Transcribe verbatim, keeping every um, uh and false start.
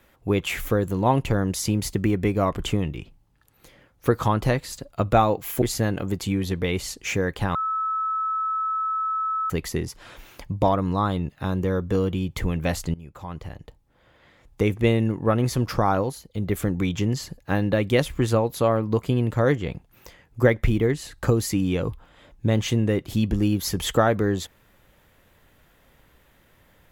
which for the long term seems to be a big opportunity. For context, about four percent of its user base share accounts with Netflix's bottom line and their ability to invest in new content. They've been running some trials in different regions, and I guess results are looking encouraging. Greg Peters, co-C E O, mentioned that he believes subscribers